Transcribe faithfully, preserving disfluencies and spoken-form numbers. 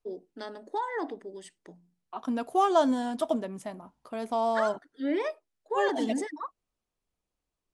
어, 나는 코알라도 보고 싶어. 아, 근데 코알라는 조금 냄새나. 그래서 왜? 코알라 코알라 냄새 나?